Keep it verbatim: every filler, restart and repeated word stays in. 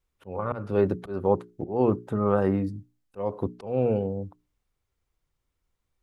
pra um lado, aí depois volta pro outro, aí troca o tom.